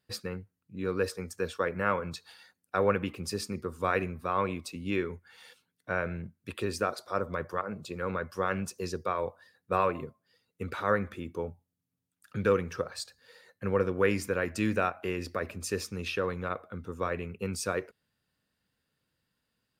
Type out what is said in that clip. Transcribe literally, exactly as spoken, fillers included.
listening, you're listening to this right now, and I want to be consistently providing value to you, um, because that's part of my brand. You know, my brand is about value, empowering people and building trust. And one of the ways that I do that is by consistently showing up and providing insight,